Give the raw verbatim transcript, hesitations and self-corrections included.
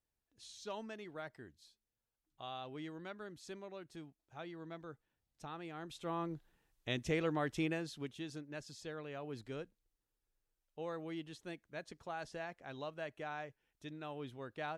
so many records. Uh, will you remember him similar to how you remember Tommy Armstrong and Taylor Martinez, which isn't necessarily always good? Or will you just think, that's a class act, I love that guy, didn't always work out?